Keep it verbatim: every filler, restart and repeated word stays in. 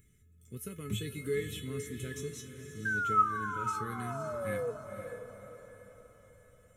What's up? I'm Shaky Graves from Austin, Texas. I'm in the John Lennon bus right now. Yeah.